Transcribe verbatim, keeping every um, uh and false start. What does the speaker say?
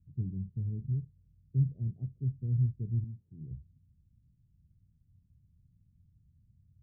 Kündigungsverhältnis und ein Abschlusszeugnis der Berufsschule.